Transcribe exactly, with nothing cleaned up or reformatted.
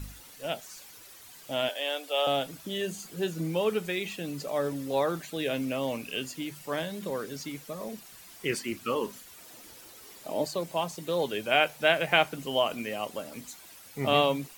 Yes. Uh, and uh, his, his motivations are largely unknown. Is he friend or is he foe? Is he both? Also a possibility. That that happens a lot in the Outlands. Mm-hmm. Um,